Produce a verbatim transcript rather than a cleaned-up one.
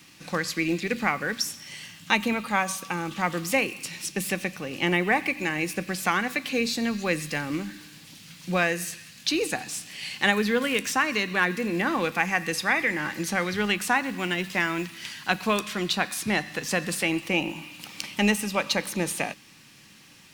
Of course, reading through the Proverbs, I came across um, Proverbs eight specifically, and I recognized the personification of wisdom was Jesus. And I was really excited when I didn't know if I had this right or not. And so I was really excited when I found a quote from Chuck Smith that said the same thing. And this is what Chuck Smith said.